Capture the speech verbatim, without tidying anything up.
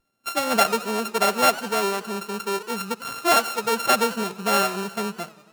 thing about this illness that I'd like to draw your attention to is the cross that those feathers make there in the centre.